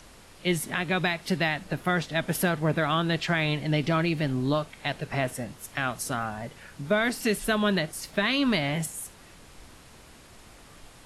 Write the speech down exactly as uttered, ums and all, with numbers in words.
is I go back to that, the first episode where they're on the train and they don't even look at the peasants outside, versus someone that's famous